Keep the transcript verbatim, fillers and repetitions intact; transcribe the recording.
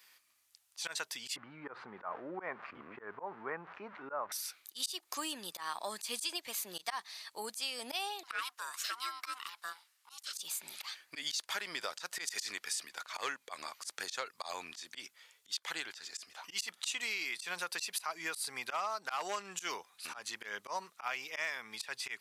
지난 차트 이십이 위였습니다. 오엔티피 앨범 When It Loves. 이십구 위입니다. 어, 재진입했습니다. 오지은의 라이브 사 년간 앨범 차지했습니다. 네, 이십팔 위입니다. 차트에 재진입했습니다. 가을방학 스페셜 마음집이 이십팔 위를 차지했습니다. 이십칠 위 지난 차트 십사 위였습니다. 나원주 사 집 앨범 I Am이 차지했고